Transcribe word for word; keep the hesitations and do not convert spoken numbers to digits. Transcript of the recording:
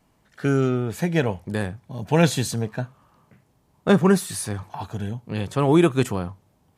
그 세계로 네. 어, 보낼 수 있습니까? 네, 보낼 수 있어요. 아, 그래요? 네, 저는 오히려 그게 좋아요.